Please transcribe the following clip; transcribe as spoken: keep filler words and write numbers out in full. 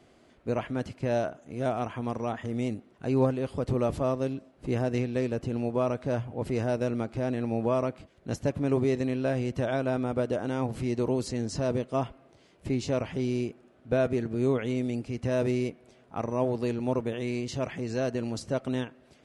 برحمتك يا أرحم الراحمين. أيها الإخوة الأفاضل، في هذه الليلة المباركة وفي هذا المكان المبارك نستكمل بإذن الله تعالى ما بدأناه في دروس سابقة في شرح باب البيوع من كتاب الروض المربع شرح زاد المستقنع